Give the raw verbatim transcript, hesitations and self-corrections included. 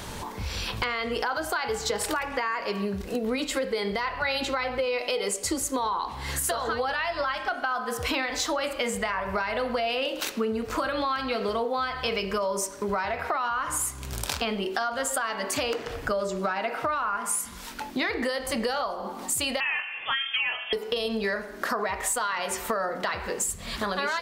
And the other side is just like that. If you reach within that range right there, it is too small. So, so what I like about this Parent Choice is that right away, when you put them on your little one, if it goes right across, and the other side of the tape goes right across, you're good to go. See that? Within your correct size for diapers. And let me